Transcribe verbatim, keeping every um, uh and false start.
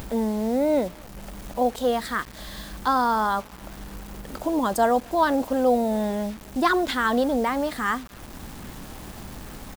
อืมโอเคค่ะเอ่อคุณหมอจะรบกวนคุณลุงย่ำเท้านิดหนึ่งได้ไหมคะ